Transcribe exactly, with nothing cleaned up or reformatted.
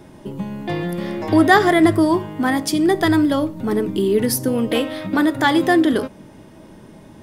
ఉదాహరణకు మన చిన్నతనంలో మనం ఏడుస్తూ ఉంటే మన తల్లిదండ్రులు